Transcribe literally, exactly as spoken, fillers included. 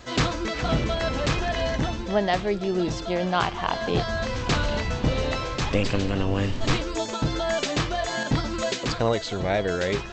Whenever you lose, you're not happy. I think I'm gonna win. It's kind of like Survivor, right?